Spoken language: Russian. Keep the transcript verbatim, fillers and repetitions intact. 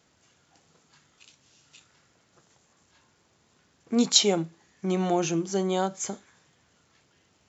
ничем не можем заняться